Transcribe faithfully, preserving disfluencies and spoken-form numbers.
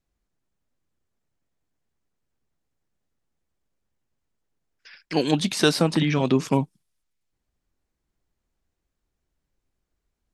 On, on dit que c'est assez intelligent un dauphin.